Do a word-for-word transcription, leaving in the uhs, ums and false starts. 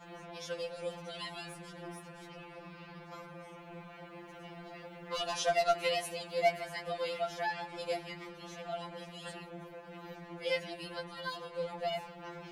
Zniszczenie wyrównane Olvassa meg a keresztény gyülekezet a mai vasárnap ige hirdetése valamennyi. Fejezd meg hivataláló dolog el.